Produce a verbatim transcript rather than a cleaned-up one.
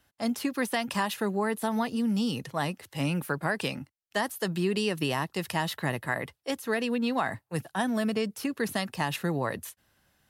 And two percent cash rewards on what you need, like paying for parking. That's the beauty of the Active Cash credit card. It's ready when you are, with unlimited two percent cash rewards.